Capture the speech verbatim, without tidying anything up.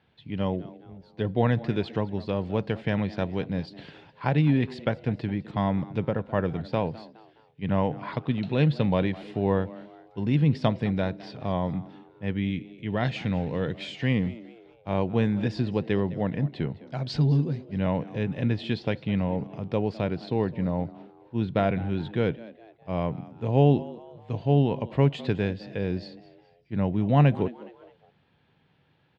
You know, they're born into the struggles of what their families have witnessed. How do you expect them to become the better part of themselves? You know, how could you blame somebody for believing something that's um, maybe irrational or extreme uh, when this is what they were born into? Absolutely. You know, and, and it's just like, you know, a double-sided sword, you know, who's bad and who's good. Um, the whole the whole approach to this is, you know, we want to go